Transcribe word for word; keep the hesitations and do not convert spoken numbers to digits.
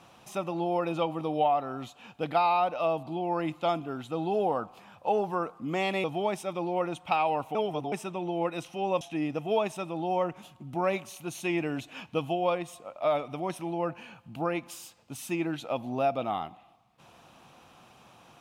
of the Lord is over the waters. The God of glory thunders. The Lord over many. The voice of the Lord is powerful. The voice of the Lord is full of majesty. The voice of the Lord breaks the cedars. The voice, uh, the voice of the Lord breaks the cedars of Lebanon.